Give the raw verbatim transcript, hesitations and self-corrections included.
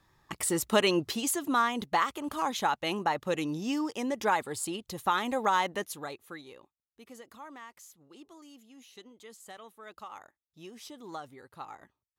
is putting peace of mind back in car shopping by putting you in the driver's seat to find a ride that's right for you. Because at CarMax, we believe you shouldn't just settle for a car. You should love your car.